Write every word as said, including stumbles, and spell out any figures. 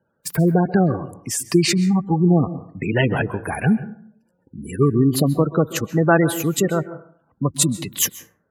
स्थलबाट स्टेशनमा पुग्न ढिलाइ भएको कारण मेरो रेल सम्पर्क छुट्ने बारे सोचेर म चिन्तित छु।